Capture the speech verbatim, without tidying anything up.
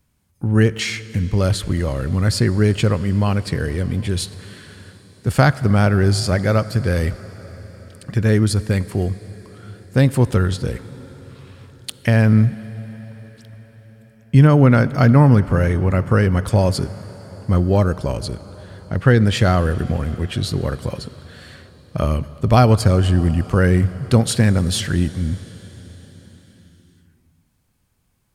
rich and blessed we are. And when I say rich, I don't mean monetary. I mean just the fact of the matter is, is I got up today. Today was a thankful, thankful Thursday. And, you know, when I, I normally pray, when I pray in my closet, my water closet, I pray in the shower every morning, which is the water closet. Uh, the Bible tells you when you pray, don't stand on the street and